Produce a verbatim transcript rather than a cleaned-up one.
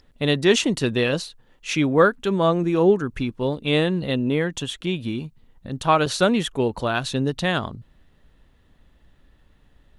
In addition to this, she worked among the older people in and near Tuskegee and taught a Sunday school class in the town.